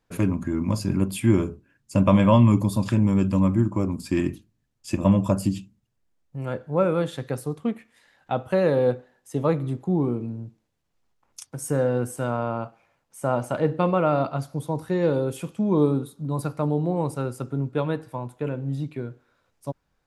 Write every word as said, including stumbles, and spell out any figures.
fait. Donc euh, moi, c'est là-dessus, euh, ça me permet vraiment de me concentrer, de me mettre dans ma bulle, quoi. Donc c'est c'est vraiment pratique. Ouais, ouais, ouais, chacun son truc. Après, euh, c'est vrai que du coup, euh, ça, ça, ça, ça aide pas mal à, à se concentrer, euh, surtout euh, dans certains moments, ça, ça peut nous permettre, enfin en tout cas la musique, euh,